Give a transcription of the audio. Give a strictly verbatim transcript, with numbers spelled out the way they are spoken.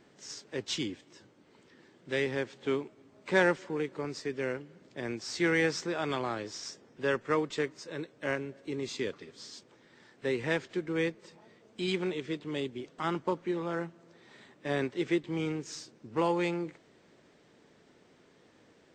achieved. They have to carefully consider and seriously analyze their projects and, and initiatives. They have to do it even if it may be unpopular and if it means blowing